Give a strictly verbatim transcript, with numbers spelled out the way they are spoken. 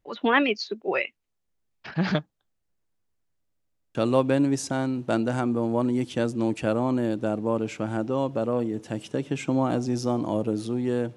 我从来没吃过哎。انشالله بنویسن بنده هم به عنوان یکی از نوکران دربار شهدا برای تک تک شما عزیزان آرزوی